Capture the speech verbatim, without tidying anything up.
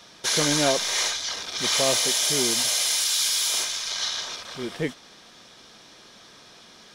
Coming up the plastic tube. Does it take